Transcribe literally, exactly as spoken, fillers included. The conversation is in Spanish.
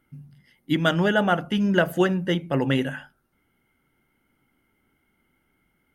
Y Manuela Martín Lafuente y Palomera.